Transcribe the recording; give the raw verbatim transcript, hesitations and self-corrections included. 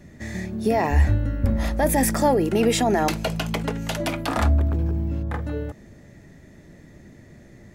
Yeah. Let's ask Chloe. Maybe she'll know.